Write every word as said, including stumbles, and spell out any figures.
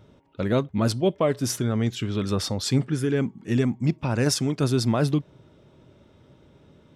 tá ligado? Mas boa parte desses treinamentos de visualização simples, ele, é, ele é, me parece muitas vezes mais do